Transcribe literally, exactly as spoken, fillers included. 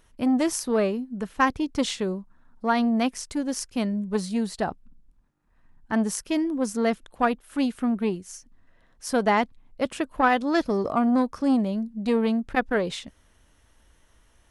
In this way, the fatty tissue lying next to the skin was used up, and the skin was left quite free from grease, so that it required little or no cleaning during preparation.